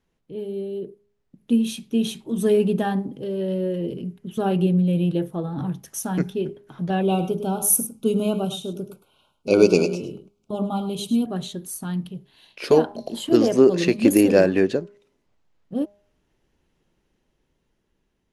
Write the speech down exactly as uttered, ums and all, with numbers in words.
e, değişik değişik uzaya giden e, uzay gemileriyle falan artık sanki haberlerde daha sık duymaya başladık. E, Evet, evet. Normalleşmeye başladı sanki. Ya Çok şöyle hızlı yapalım şekilde mesela. ilerliyor hocam.